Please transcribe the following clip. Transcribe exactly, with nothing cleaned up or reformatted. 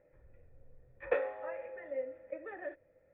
Hoi, ik ben Lin. Ik ben